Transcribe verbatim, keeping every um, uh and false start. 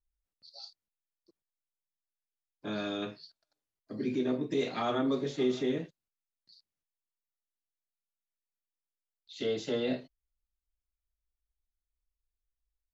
අපිට කියන පුතේ ආරම්භක ශේෂය ශේෂය